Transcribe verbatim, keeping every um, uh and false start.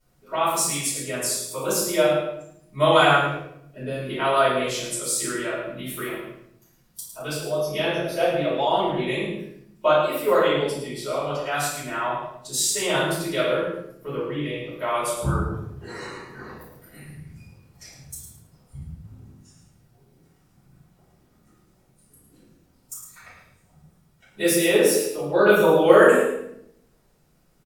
the prophecies against Philistia, Moab, and then the allied nations of Syria and Ephraim. Now this will once again, as I've said, be a long reading, but if you are able to do so, I want to ask you now to stand together for the reading of God's Word. This is the word of the Lord.